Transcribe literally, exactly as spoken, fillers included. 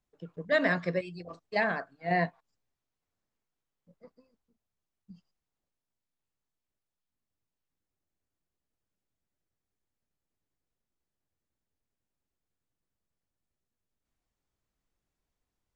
Perché il problema è anche per i divorziati, eh.